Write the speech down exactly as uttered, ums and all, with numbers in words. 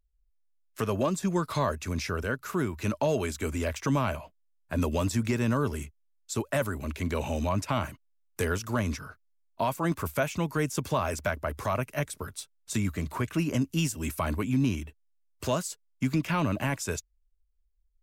For the ones who work hard to ensure their crew can always go the extra mile, and the ones who get in early so everyone can go home on time, there's Grainger, offering professional-grade supplies backed by product experts so you can quickly and easily find what you need. Plus, you can count on access